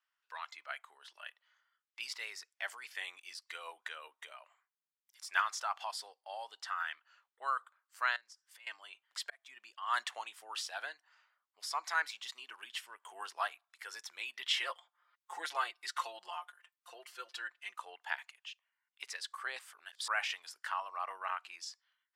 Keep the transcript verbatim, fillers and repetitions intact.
Brought to you by Coors Light. These days, everything is go, go, go. It's nonstop hustle all the time. Work, friends, family, expect you to be on twenty-four seven? Well, sometimes you just need to reach for a Coors Light because it's made to chill. Coors Light is cold lagered, cold filtered, and cold packaged. It's as crisp and refreshing as the Colorado Rockies.